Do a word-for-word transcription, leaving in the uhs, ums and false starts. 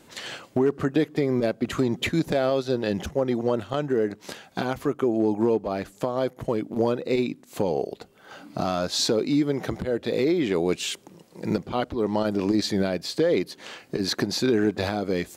We're predicting that between two thousand and twenty-one hundred, Africa will grow by five point one eight fold. Uh, so even compared to Asia, which in the popular mind, at least in the United States, is considered to have a